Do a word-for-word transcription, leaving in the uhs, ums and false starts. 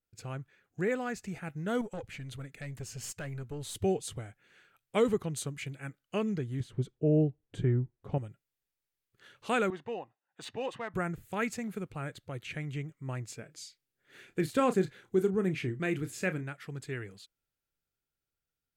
the time, realised he had no options when it came to sustainable sportswear. Overconsumption and underuse was all too common. Hilo was born, a sportswear brand fighting for the planet by changing mindsets. They started with a running shoe made with seven natural materials.